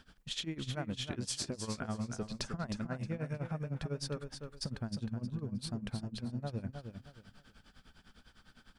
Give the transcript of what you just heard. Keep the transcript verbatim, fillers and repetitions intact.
She vanished several hours at a time, and I hear her humming to herself, sometimes in one room, sometimes in another.